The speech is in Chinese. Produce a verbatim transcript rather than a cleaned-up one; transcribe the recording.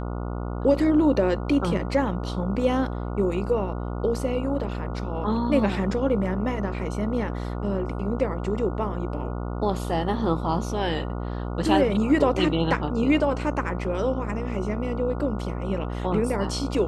Waterloo 的地铁站旁边有一个 O C U 的韩超，哦、那个韩超里面卖的海鲜面，呃，零点九九磅一包。哇塞，那很划算哎！我对你遇到它打，你遇到它打折的话，那个海鲜面就会更便宜了，零点七九